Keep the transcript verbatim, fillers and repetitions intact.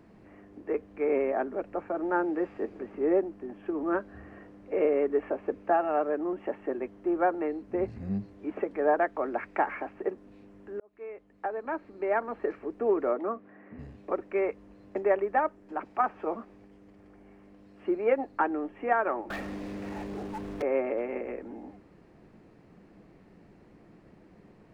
de que Alberto Fernández, el presidente en suma, eh, les aceptara la renuncia selectivamente uh-huh. y se quedara con las cajas. El, lo que además veamos el futuro, ¿no? Porque en realidad las PASO, si bien anunciaron eh,